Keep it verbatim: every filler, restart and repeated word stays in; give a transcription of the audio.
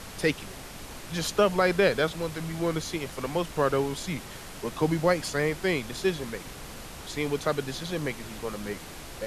take it. Just stuff like that. That's one thing we want to see. And for the most part, though, we'll see. With Kobe White, same thing. Decision making. Seeing what type of decision making he's going to make.